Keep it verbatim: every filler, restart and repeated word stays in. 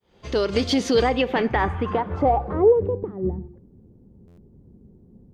quattordici su Radio Fantastica c'è Alla che palla.